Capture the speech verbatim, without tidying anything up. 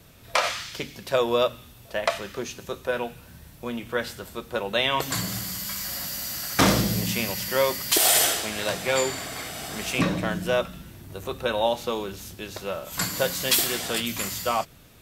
kick the toe up to actually push the foot pedal. When you press the foot pedal down, the machine will stroke. When you let go, the machine turns up. The foot pedal also is, is uh, touch sensitive, so you can stop